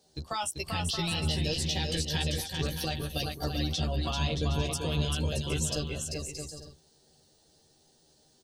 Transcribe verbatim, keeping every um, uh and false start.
across the country, and then those chapters kind of reflect like a regional vibe of what's going on, but it's still, it's still, it's still.